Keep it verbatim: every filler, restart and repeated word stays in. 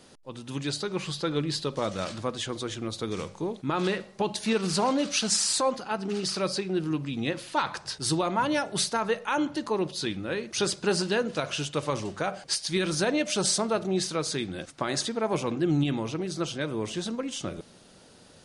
Od dwudziestego szóstego listopada dwa tysiące osiemnastego roku mamy potwierdzony przez Sąd Administracyjny w Lublinie fakt złamania ustawy antykorupcyjnej przez prezydenta Krzysztofa Żuka. Stwierdzenie przez Sąd Administracyjny w państwie praworządnym nie może mieć znaczenia wyłącznie symbolicznego.